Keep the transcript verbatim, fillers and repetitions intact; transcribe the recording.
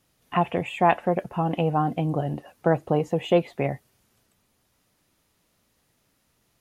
After Stratford-upon-Avon, England, birthplace of Shakespeare.